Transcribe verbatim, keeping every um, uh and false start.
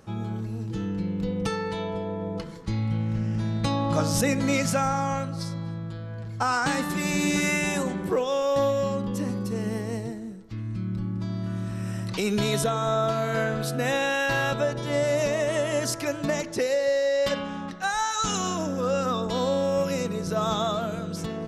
'Cause in his arms I feel protected. In his arms, never disconnected. Oh, in his arms